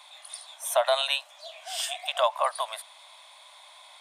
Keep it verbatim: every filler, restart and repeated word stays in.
Suddenly, she, it occurred to Miss